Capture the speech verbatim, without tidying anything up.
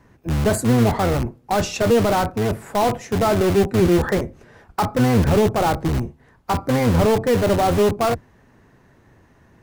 दसवीं मुहर्रम और शब बारात में फौत शुदा लोगों की रूहें अपने घरों पर आती हैं, अपने घरों के दरवाजों पर